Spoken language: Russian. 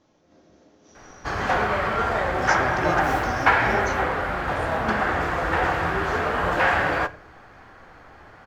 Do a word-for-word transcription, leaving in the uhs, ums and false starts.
смотреть